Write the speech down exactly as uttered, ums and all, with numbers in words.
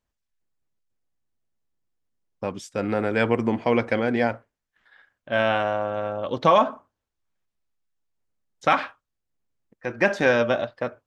طب استنى، انا ليا برضو محاولة كمان يعني. آه... اوتاوا. صح. كانت جت في بقى كانت